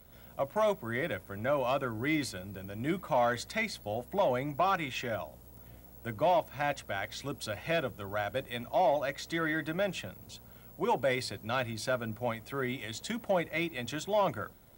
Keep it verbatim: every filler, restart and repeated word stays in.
Appropriate if for no other reason than the new car's tasteful flowing body shell. The Golf hatchback slips ahead of the Rabbit in all exterior dimensions. Wheelbase at ninety-seven point three is two point eight inches longer.